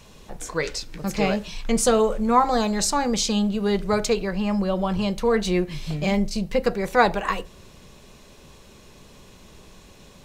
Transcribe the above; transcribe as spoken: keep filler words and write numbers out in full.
That's great. Let's okay. do it. And so normally on your sewing machine, you would rotate your hand wheel, one hand towards you, mm-hmm. and you'd pick up your thread. But I